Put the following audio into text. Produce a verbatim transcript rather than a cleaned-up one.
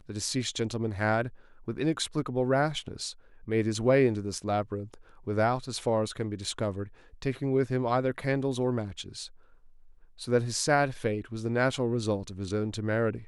The deceased gentleman had, with inexplicable rashness, made his way into this labyrinth, without, as far as can be discovered, taking with him either candles or matches, so that his sad fate was the natural result of his own temerity.